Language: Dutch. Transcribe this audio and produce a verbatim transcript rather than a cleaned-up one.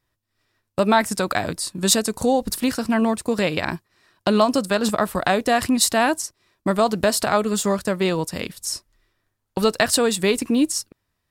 Wat maakt het ook uit? We zetten Krol op het vliegtuig naar Noord-Korea. Een land dat weliswaar voor uitdagingen staat, maar wel de beste ouderenzorg ter wereld heeft. Of dat echt zo is, weet ik niet.